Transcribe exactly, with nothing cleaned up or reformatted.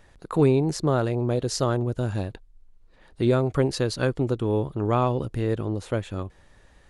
The queen, smiling, made a sign with her head. The young princess opened the door, and Raoul appeared on the threshold.